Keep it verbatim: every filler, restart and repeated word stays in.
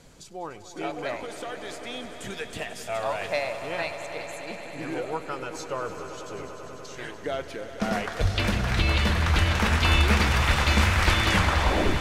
This morning, Steve okay. Bell. Put Sergeant Steam to the test. All right. Okay, yeah. Thanks, Casey. And we'll work on that starburst, too. Gotcha. All right.